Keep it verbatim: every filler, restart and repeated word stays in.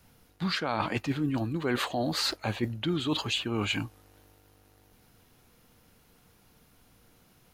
Bouchard était venu en Nouvelle-France avec deux autres chirurgiens.